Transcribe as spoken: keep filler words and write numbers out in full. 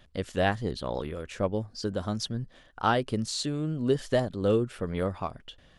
"If that is all your trouble," said the huntsman, "I can soon lift that load from your heart."